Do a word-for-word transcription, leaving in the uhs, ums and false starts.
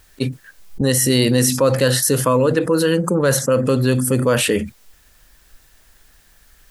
nesse, nesse podcast que você falou e depois a gente conversa para eu dizer o que foi que eu achei.